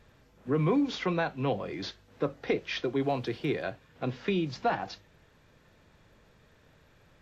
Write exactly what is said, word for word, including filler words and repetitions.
removes from that noise the pitch that we want to hear and feeds that